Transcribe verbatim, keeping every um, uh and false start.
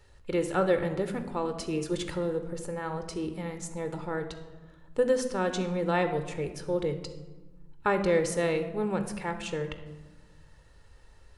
It is other and different qualities which color the personality and ensnare the heart, though the stodgy and reliable traits hold it, I dare say, when once captured.